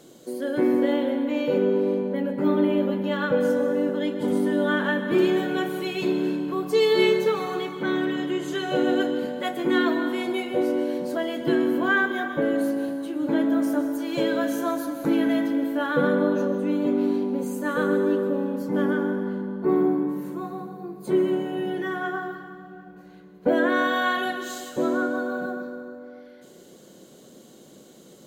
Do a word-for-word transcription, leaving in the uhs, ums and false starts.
Se faire aimer, même quand les regards sont lubriques, tu seras habile, ma fille, pour tirer ton épingle du jeu. D'Athéna ou Vénus, soit les deux, voire bien plus, tu voudrais t'en sortir sans souffrir d'être une femme aujourd'hui, mais ça n'y compte pas. Au fond, tu n'as pas le choix.